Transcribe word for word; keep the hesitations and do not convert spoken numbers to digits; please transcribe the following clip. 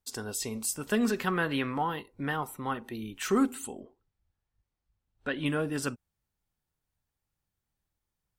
in a sense. The things that come out of your mi- mouth might be truthful, but you know there's a